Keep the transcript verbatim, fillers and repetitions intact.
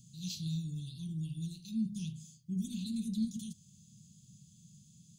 احلى ولا اروع ولا امتع وبنى عالمي جدا ممكن